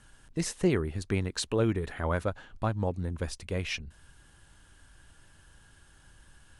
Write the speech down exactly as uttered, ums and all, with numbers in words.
This theory has been exploded, however, by modern investigation.